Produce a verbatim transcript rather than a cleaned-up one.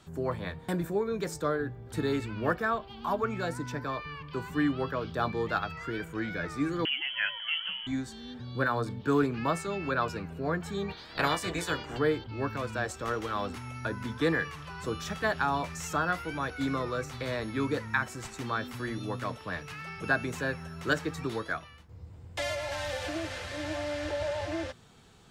forehand. And before we even get started today's workout, I want you guys to check out the free workout down below that I've created for you guys. These are the used when I was building muscle when I was in quarantine, and honestly these are great workouts that I started when I was a beginner. So check that out, sign up for my email list, and you'll get access to my free workout plan. With that being said, let's get to the workout.